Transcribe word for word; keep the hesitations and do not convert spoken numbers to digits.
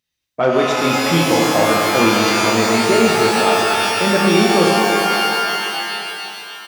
by which these people called employees come and engage with us in the belief of